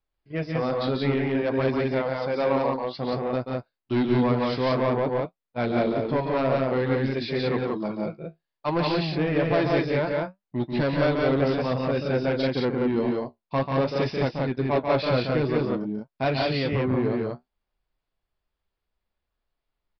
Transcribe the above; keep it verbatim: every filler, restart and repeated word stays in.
Niye sanatçıların yerine yapay zeka vesaire alamam, bu sanatta duygu var, şu var, bu var derlerdi. Sonra böyle bize şeyler okurlardı. Ama şimdi yapay zeka mükemmel böyle sanatsal eserler çıkarabiliyor. Hatta ses taklidi, hatta şarkı yazabiliyor. Her şeyi yapabiliyor.